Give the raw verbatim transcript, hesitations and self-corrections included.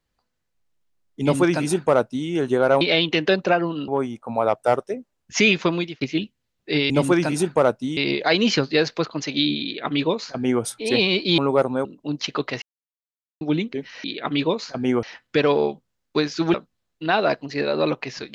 ¿Y no fue difícil para ti el llegar a un... E intentó entrar un... y como adaptarte? Sí, fue muy difícil. Eh, ¿No fue difícil para ti? Eh, a inicios, ya después conseguí amigos. Amigos, y, sí. Y un lugar nuevo. Un, un chico que hacía bullying, sí. Y amigos. Amigos. Pero, pues, nada, considerado a lo que soy.